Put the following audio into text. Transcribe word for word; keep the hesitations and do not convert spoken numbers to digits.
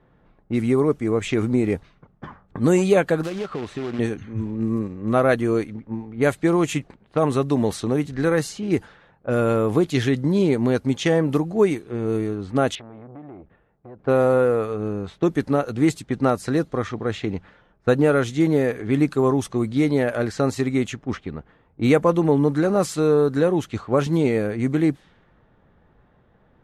и в Европе, и вообще в мире. Ну и я, когда ехал сегодня на радио, я в первую очередь там задумался, но ведь для России э, в эти же дни мы отмечаем другой э, значимый юбилей. Это сто пятнадцать, двести пятнадцать лет, прошу прощения, со дня рождения великого русского гения Александра Сергеевича Пушкина. И я подумал, ну для нас, для русских, важнее юбилей